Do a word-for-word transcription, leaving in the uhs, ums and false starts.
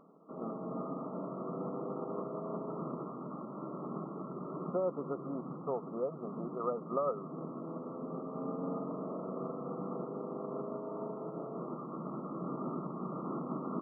Instead of just use the torque of the engine, keep the rate low.